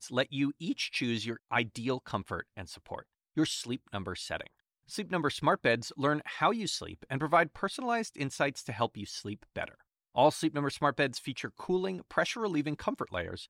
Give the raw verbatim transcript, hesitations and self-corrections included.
let you each choose your ideal comfort and support, your Sleep Number setting. Sleep Number smart beds learn how you sleep and provide personalized insights to help you sleep better. All Sleep Number smart beds feature cooling, pressure-relieving comfort layers